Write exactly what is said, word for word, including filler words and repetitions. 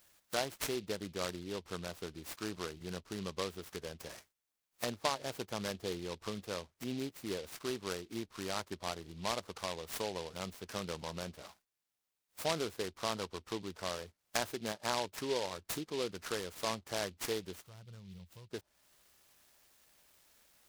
Dice que devidar il permesso di scrivere una prima voce scadente. En fa esattamente il punto, inizia a scrivere e preoccupati di modificarlo solo in un secondo momento. Quando sei pronto per pubblicare, assigna al tuo articolo de tre a song tag che descrivono il focus.